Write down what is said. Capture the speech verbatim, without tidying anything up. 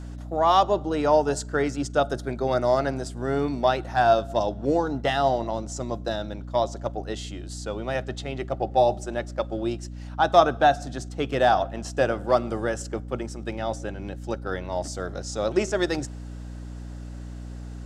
probably all this crazy stuff that's been going on in this room might have uh, worn down on some of them and caused a couple issues. So we might have to change a couple bulbs the next couple weeks. I thought it best to just take it out instead of run the risk of putting something else in and it flickering all service. So at least everything's